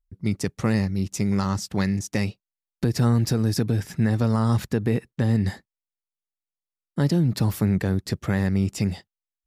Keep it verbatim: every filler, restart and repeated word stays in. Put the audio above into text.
me to prayer meeting last Wednesday, but Aunt Elizabeth never laughed a bit then. I don't often go to prayer meeting,